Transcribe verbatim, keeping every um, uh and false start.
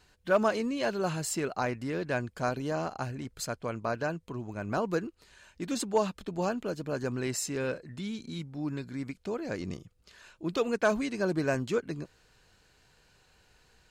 Drama ini adalah hasil idea dan karya ahli Persatuan Badan Perhubungan Melbourne. Itu sebuah pertubuhan pelajar-pelajar Malaysia di Ibu Negeri Victoria ini. Untuk mengetahui dengan lebih lanjut dengan